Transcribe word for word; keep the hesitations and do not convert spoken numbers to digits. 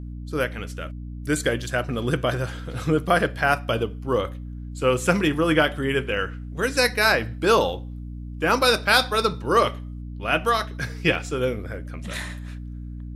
So that kind of stuff. This guy just happened to live by the live by a path by the brook. So somebody really got creative there. Where's that guy? Bill. Down by the path by the brook. Ladbrock? Yeah, so then that comes up.